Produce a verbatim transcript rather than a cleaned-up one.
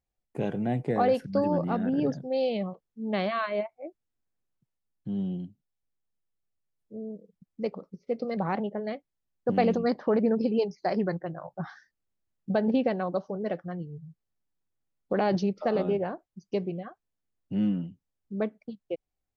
करना क्या और है एक तो समझ में नहीं आ अभी रहा यार। उसमें नया आया है। हम्म। हम्म, देखो, इससे तुम्हें बाहर निकलना है तो पहले हम्म। तुम्हें थोड़े दिनों के लिए इंस्टा ही बंद करना होगा। बंद ही करना होगा, फोन में रखना नहीं होगा। थोड़ा अजीब सा हाँ। लगेगा उसके बिना, हम्म। बट ठीक है।